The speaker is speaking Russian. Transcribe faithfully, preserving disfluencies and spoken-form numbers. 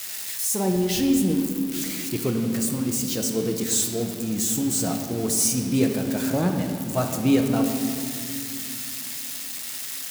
в своей жизни. И коли мы коснулись сейчас вот этих слов Иисуса о себе как о храме, в ответ на